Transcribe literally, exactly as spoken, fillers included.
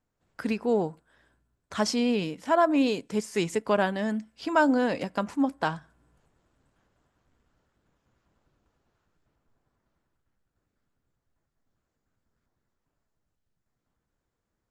그리고 다시 사람이 될 수 있을 거라는 희망을 약간 품었다.